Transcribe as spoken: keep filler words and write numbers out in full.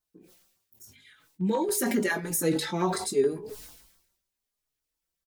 Most academics I talk to